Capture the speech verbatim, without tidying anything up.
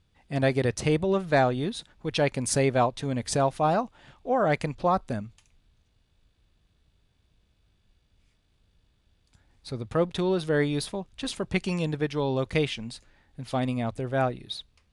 And I get a table of values, which I can save out to an Excel file, or I can plot them. So the probe tool is very useful just for picking individual locations and finding out their values.